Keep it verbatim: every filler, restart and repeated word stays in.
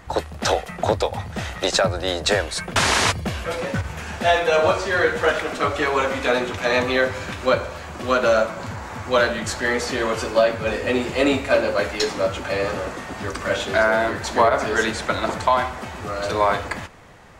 コットことリチャード ディー ジェームス。And uh, what's your impression of Tokyo? What have you done in Japan here? What what uh what have you experienced here? What's it like? But any any kind of ideas about Japan or your impressions? Um, or your experiences? Well, I haven't really spent enough time right. to like